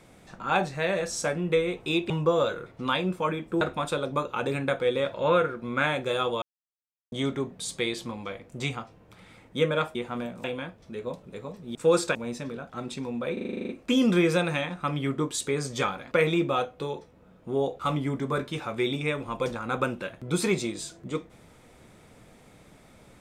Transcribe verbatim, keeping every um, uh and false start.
आज है Sunday eight नवंबर nine forty two पहुंचा लगभग आधे घंटा पहले और मैं गया हुआ यूट्यूब स्पेस मुंबई। जी हाँ, ये मेरा ये हमें टाइम है। देखो देखो फर्स्ट टाइम वहीं से मिला आमची मुंबई। तीन रीजन है हम यूट्यूब स्पेस जा रहे हैं। पहली बात तो वो हम यूट्यूबर की हवेली है, वहां पर जाना बनता है। दूसरी चीज जो